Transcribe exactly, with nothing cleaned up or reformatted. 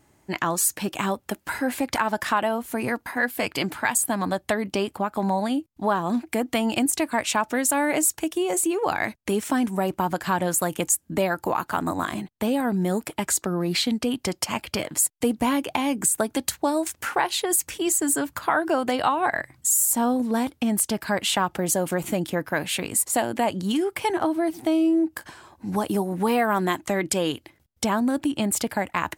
else pick out the perfect avocado for your perfect impress them on the third date guacamole? Well, good thing Instacart shoppers are as picky as you are. They find ripe avocados like it's their guac on the line. They are milk expiration date detectives. They bag eggs like the twelve precious pieces of cargo they are. So let Instacart shoppers overthink your groceries so that you can overthink what you'll wear on that third date. Download the Instacart app